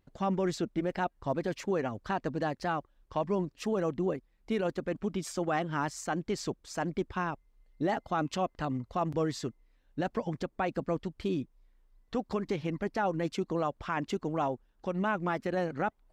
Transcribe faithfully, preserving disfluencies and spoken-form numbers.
ความบริสุทธิ์ดีไหมครับขอพระเจ้าช่วยเราข้าแต่พระเจ้าขอพระองค์ช่วยเราด้วยที่เราจะเป็นผู้ที่แสวงหาสันติสุขสันติภาพและความชอบธรรมความบริสุทธิ์และพระองค์จะไปกับเราทุกที่ทุกคนจะเห็นพระเจ้าในชีวิตของเราผ่านชีวิตของเราคนมากมายจะได้รับ